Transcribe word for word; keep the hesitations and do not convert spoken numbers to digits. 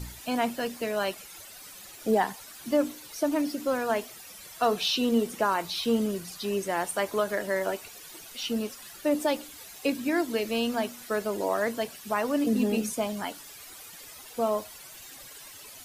And I feel like they're like, yeah, they're, sometimes people are like, oh, she needs God, she needs Jesus, like, look at her, like, she needs, but it's like, if you're living, like, for the Lord, like, why wouldn't mm-hmm. you be saying, like, well,